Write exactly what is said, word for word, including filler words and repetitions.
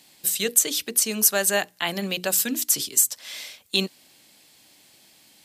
vierzig bzw. ein Meter fünfzig ist. In